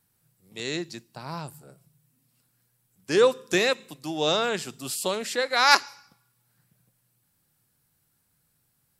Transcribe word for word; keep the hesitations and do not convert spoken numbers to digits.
Meditava. Deu tempo do anjo do sonho chegar.